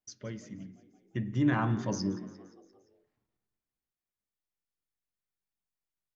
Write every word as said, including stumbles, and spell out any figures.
سبايسي دي. ادينا يا عم فزورة.